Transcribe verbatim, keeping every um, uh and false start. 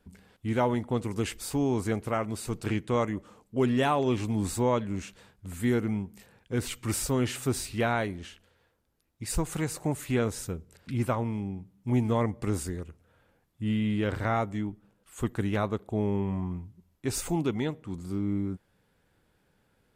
Ir ao encontro das pessoas, entrar no seu território, olhá-las nos olhos, ver as expressões faciais. Isso oferece confiança e dá um, um enorme prazer. E a rádio foi criada com esse fundamento de